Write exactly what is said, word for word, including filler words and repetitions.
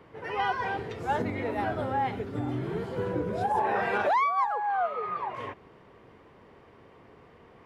Welcome. Run it out of the way. Woo!